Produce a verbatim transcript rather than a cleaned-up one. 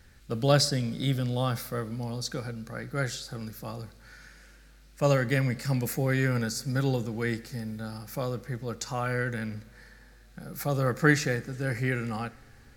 the blessing, even life forevermore. Let's go ahead and pray. Gracious Heavenly Father. Father, again, we come before you, and it's the middle of the week, and uh, Father, people are tired, and uh, Father, I appreciate that they're here tonight.